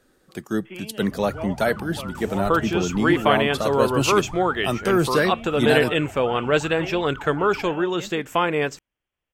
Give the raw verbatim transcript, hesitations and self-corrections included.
The group that's been collecting diapers will be given out to people in need around Southwest Michigan. Purchase, refinance, or a reverse mortgage. On Thursday, and for up-to-the-minute info on residential and commercial real estate finance,